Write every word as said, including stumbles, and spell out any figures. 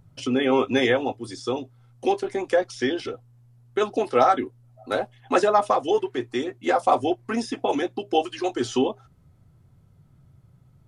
nem, nem é uma posição contra quem quer que seja. Pelo contrário, né? Mas ela é a favor do P T e é a favor principalmente do povo de João Pessoa,